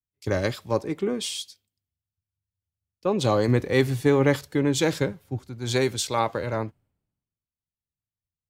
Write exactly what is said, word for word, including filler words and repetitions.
krijg wat ik lust. Dan zou je met evenveel recht kunnen zeggen, voegde de zevenslaper eraan